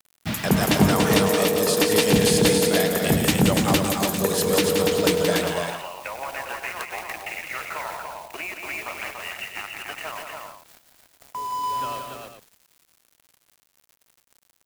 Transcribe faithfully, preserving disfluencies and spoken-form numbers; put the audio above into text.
At that point, I am up this and just stay back and you don't know how the voicemail is going to play back. No one is available to take your call. Please leave a message after the tone.